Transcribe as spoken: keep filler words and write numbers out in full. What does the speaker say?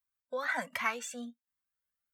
我很开心。